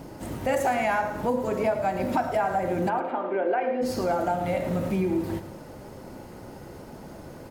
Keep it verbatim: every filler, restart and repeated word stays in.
သက်ဆိုင်ရာပုဂ္ဂိုလ်တယောက်ကနေဖတ်ပြလိုက်လို့နောက်ထောင်ပြီးတော့လိုက်ရွတ်ဆိုတာတော့လည်းမပြီးဘူး